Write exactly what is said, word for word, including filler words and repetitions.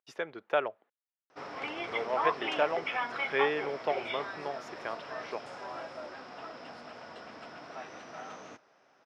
système de talent. Donc en fait les talents depuis très longtemps maintenant c'était un truc genre